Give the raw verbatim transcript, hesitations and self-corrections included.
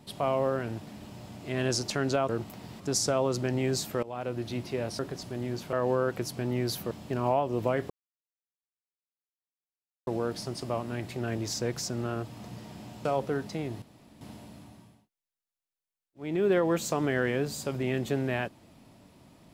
horsepower, and, and as it turns out, this cell has been used for a lot of the G T S work. It's been used for our work. It's been used for, you know, all of the Viper work since about nineteen ninety-six in uh, cell thirteen. We knew there were some areas of the engine that